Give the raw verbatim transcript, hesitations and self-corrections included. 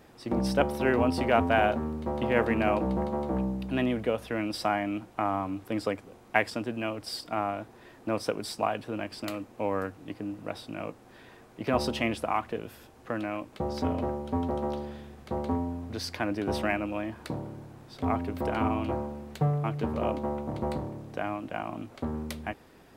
So you can step through, once you got that, you hear every note, and then you would go through and assign um, things like accented notes, uh, notes that would slide to the next note, or you can rest a note. You can also change the octave per note, so just kind of do this randomly. So octave down, octave up, down, down.